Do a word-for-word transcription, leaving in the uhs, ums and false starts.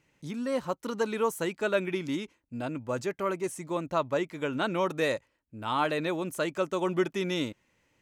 ಇಲ್ಲೇ ಹತ್ರದಲ್ಲಿರೋ ಸೈಕಲ್ ಅಂಗ್ಡಿಲಿ ನನ್ ಬಜೆಟ್ ಒಳ್ಗೆ ಸಿಗೋಂಥ ಬೈಕ್ಗಳ್ನ ನೋಡ್ದೆ. ನಾಳೆನೇ ಒಂದ್ ಸೈಕಲ್ ತಗೊಂಡ್ಬಿಡ್ತೀನಿ.